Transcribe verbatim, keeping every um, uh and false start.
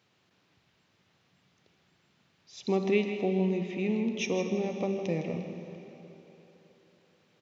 смотреть полный фильм черная пантера